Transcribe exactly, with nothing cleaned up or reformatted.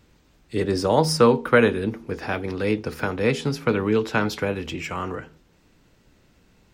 It is also credited with having laid the foundations for the real-time strategy genre.